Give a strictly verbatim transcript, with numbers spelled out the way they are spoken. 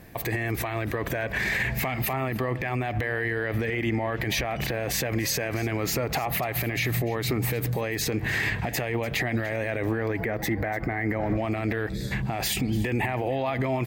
To him, finally broke that, finally broke down that barrier of the eighty mark and shot uh, seventy-seven and was a top five finisher for us in fifth place. And I tell you what, Trent Riley had a really gutsy back nine going one under. Uh, didn't have a whole lot going